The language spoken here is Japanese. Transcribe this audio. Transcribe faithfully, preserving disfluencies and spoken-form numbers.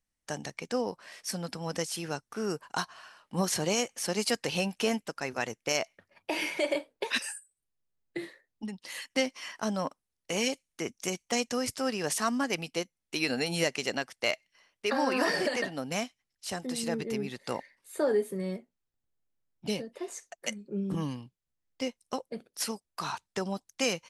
たんだけど、その友達曰く、あ、もうそれ、それちょっと偏見とか言われて、で、であの、えーって絶対トイストーリーはさんまで見てっていうのね、にだけじゃなくて。で、もうあ読んでてるのあ、ね。ちゃんうんと調べうんうん。てみると。そうですね。で、確かに、うん。うん。で、お、え、そっかって思って、